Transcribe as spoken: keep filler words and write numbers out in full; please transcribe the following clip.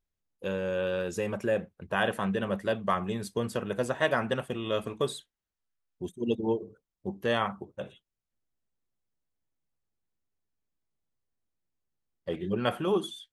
آه زي ماتلاب، انت عارف عندنا ماتلاب عاملين سبونسر لكذا حاجه عندنا في ال- في القسم، وسوليد وورك وبتاع وبتاع. هيجيبوا لنا فلوس.